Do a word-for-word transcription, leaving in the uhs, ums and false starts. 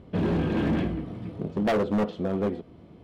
It's about as much as my legs